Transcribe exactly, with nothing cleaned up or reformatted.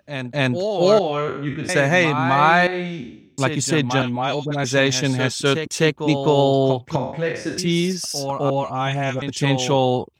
And and or, or you could say, hey, my like you said, John, my organization has certain technical complexities, or, or I have a potential